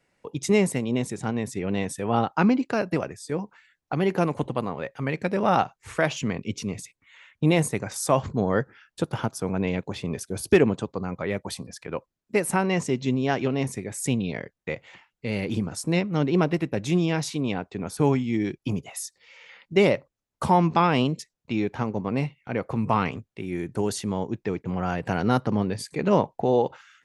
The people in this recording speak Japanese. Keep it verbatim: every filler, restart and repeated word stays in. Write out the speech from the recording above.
いちねん生、にねん生、さんねん生、よねん生は、アメリカではですよ。アメリカの言葉なので、アメリカでは freshman いちねん生。にねん生が sophomore、ちょっと発音がね、ややこしいんですけど、スペルもちょっとなんかややこしいんですけど。で、さんねん生、ジュニア、よねん生が senior って、えー、言いますね。なので、今出てたジュニア、シニアっていうのはそういう意味です。で、combined っていう単語もね、あるいは combine っていう動詞も打っておいてもらえたらなと思うんですけど、こう、